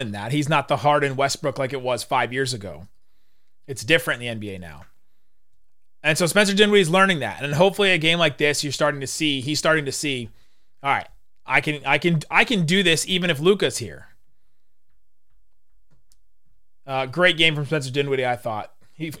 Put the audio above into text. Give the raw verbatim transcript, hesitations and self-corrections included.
than that. He's not the Harden Westbrook like it was five years ago. It's different in the N B A now. And so Spencer Dinwiddie's learning that. And hopefully a game like this, you're starting to see, he's starting to see, all right, I can I can I can do this even if Luka's here. Uh, great game from Spencer Dinwiddie, I thought. He